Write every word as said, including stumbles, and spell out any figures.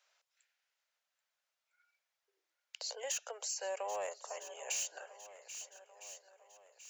слишком сырое конечно